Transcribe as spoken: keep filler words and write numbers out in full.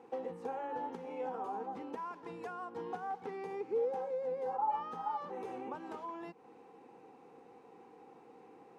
It's turning me on. You knock me off my feet. My lonely